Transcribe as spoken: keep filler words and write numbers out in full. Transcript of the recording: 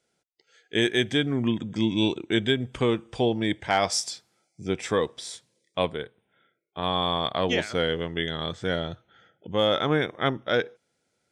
It it didn't it didn't put pull me past the tropes of it. Uh, I will yeah. say, if I'm being honest, yeah. But I mean, I'm I